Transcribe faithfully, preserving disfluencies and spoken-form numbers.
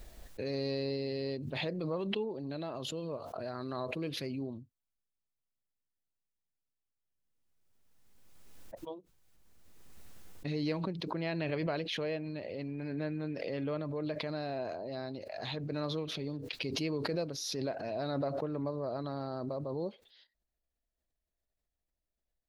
أه بحب برضو ان انا ازور يعني على طول الفيوم. هي ممكن تكون يعني غريبة عليك شوية إن إن إن- إن- اللي هو أنا بقول لك أنا يعني أحب إن أنا أزور الفيوم كتير وكده، بس لأ، أنا بقى كل مرة أنا بقى بروح.